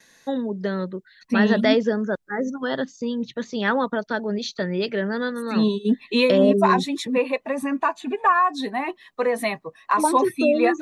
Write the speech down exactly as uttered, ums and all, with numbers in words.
mudando, mas há Sim, dez anos atrás não era assim, tipo assim, ah, uma protagonista negra, não, não, não, não. sim. E É, aí a gente vê representatividade, né? Por exemplo, a com sua filha certeza.